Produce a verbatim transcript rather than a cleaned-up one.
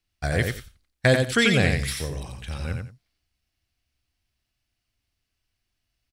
I've had three names for a long time.